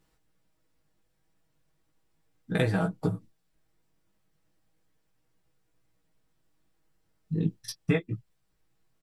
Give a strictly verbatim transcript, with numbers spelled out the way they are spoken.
Esatto. Sì.